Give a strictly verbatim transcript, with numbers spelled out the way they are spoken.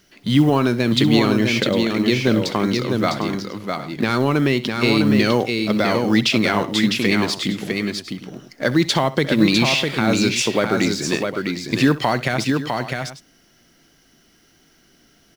You wanted them to you be on your show and, and give them tons of value. of value. Now I want to make now a note about reaching about out to reaching famous, out people. famous people. Every topic Every and niche topic has its celebrities, has its celebrities in it. In if your podcast, if your podcast.